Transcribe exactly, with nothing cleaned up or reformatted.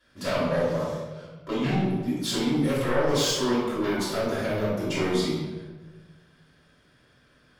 Town ballpark. But you, so you, after all the storied career, it's time to hang up the jersey.